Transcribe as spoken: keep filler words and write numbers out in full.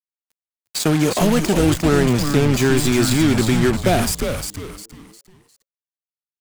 So you owe it to those wearing the same jersey as you to be your best.